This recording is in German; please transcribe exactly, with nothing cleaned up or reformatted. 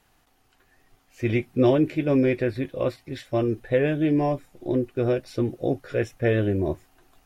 Sie liegt neun Kilometer südöstlich von Pelhřimov und gehört zum Okres Pelhřimov.